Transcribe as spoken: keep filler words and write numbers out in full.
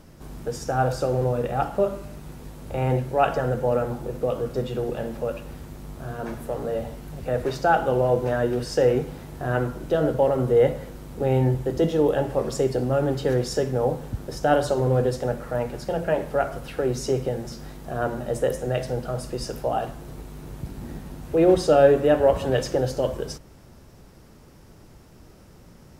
the starter solenoid output, and right down the bottom we've got the digital input um, from there. Okay, if we start the log now, you'll see um, down the bottom there, when the digital input receives a momentary signal, the starter solenoid is going to crank. It's going to crank for up to three seconds, um, as that's the maximum time specified. We also, the other option that's going to stop this